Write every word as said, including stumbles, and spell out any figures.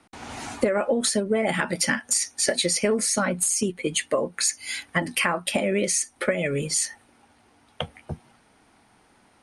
There are also rare habitats such as hillside seepage bogs and calcareous prairies.